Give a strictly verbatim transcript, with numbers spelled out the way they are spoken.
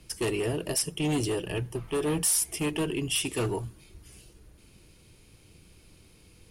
He began his career as a teenager at the Playwrights Theatre in Chicago.